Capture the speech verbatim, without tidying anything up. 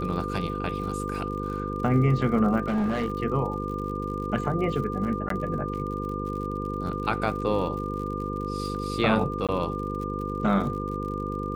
の中にありますか？三原色の中にないけど、あれ三原色って何と何とだっけ？うん、赤とシアンと、うん、